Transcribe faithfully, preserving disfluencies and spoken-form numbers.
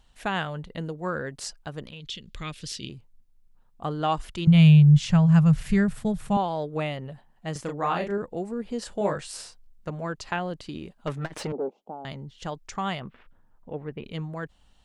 found in the words of an ancient prophecy. A lofty name shall have a fearful fall when, as the rider over his horse, the mortality of Metzengerstein shall triumph over the immortality